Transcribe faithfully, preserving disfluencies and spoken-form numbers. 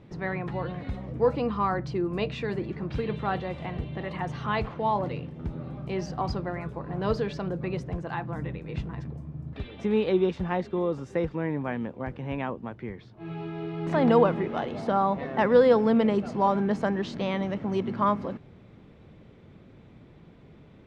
It's very important, working hard to make sure that you complete a project and that it has high quality is also very important. And those are some of the biggest things that I've learned at Aviation High School. To me, Aviation High School is a safe learning environment where I can hang out with my peers. I know everybody, so that really eliminates a lot of the misunderstanding that can lead to conflict.